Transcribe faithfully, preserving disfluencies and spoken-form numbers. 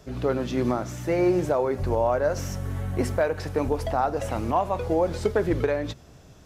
Em torno de umas seis a oito horas. Espero que você tenha gostado dessa nova cor super vibrante.